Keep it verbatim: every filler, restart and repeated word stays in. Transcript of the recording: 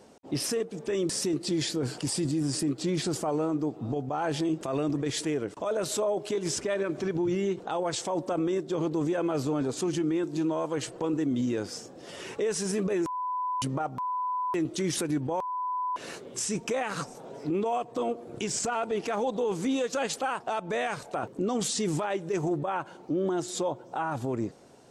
E sempre tem cientistas que se dizem cientistas falando bobagem, falando besteira. Olha só o que eles querem atribuir ao asfaltamento de rodovia Amazônia, surgimento de novas pandemias. Esses imbecil bab... cientistas de bosta sequer notam e sabem que a rodovia já está aberta. Não se vai derrubar uma só árvore.